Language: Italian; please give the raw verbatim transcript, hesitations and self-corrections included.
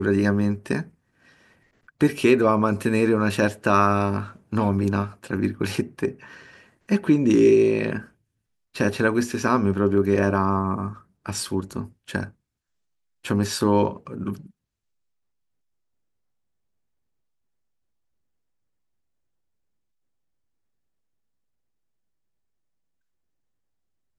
praticamente, perché doveva mantenere una certa nomina, tra virgolette. E quindi, cioè, c'era questo esame proprio che era assurdo. Cioè, ci ho messo...